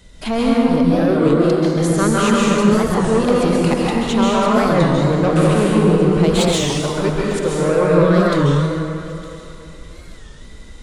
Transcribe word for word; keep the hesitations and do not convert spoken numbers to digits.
Kane yet revealed the sun shone as brightly as if Captain Charles Ranger were not fuming with impatience to eclipse the Royal Marine.